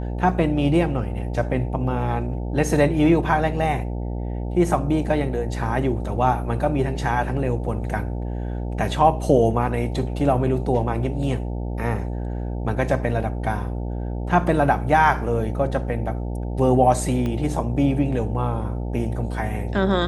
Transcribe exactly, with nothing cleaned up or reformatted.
ถ้าเป็นมีเดียมหน่อยเนี่ยจะเป็นประมาณ Resident Evil ภาคแรกๆที่ซอมบี้ก็ยังเดินช้าอยู่แต่ว่ามันก็มีทั้งช้าทั้งเร็วปนกันแต่ชอบโผล่มาในจุดที่เราไม่รู้ตัวมาเงียบๆอ่ามันก็จะเป็นระดับกลางถ้าเป็นระดับยากเลยก็จะเป็นแบบ World War ซี ที่ซอมบี้วิ่งเร็วมากปีนกำแพง uh-huh.